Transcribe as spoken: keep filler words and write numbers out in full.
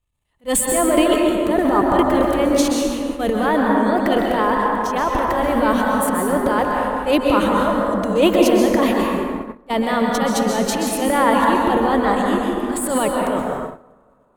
रस्त्यावरील इतर वापरकर्त्यांची पर्वा न करता ज्या प्रकारे वाहन चालवतात ते पाहणं उद्वेगजनक आहे. त्यांना आमच्या जीवाची जराही पर्वा नाही असं वाटतं.